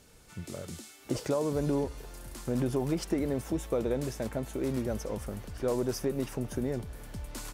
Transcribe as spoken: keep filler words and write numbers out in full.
bleiben. Ich glaube, wenn du, wenn du so richtig in dem Fußball drin bist, dann kannst du eh nie ganz aufhören. Ich glaube, das wird nicht funktionieren.